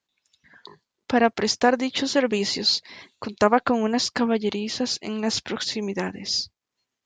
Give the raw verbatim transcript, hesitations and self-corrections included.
Para prestar dichos servicios, contaba con unas caballerizas en las proximidades.